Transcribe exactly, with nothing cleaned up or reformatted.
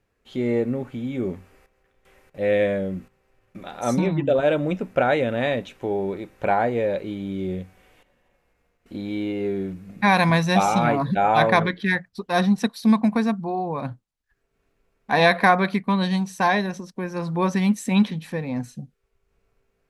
que no Rio, é, a minha vida Sim. lá era muito praia, né? Tipo, e praia e, e Cara, mas é assim, bar e ó. Acaba tal. que a, a gente se acostuma com coisa boa. Aí acaba que quando a gente sai dessas coisas boas, a gente sente a diferença.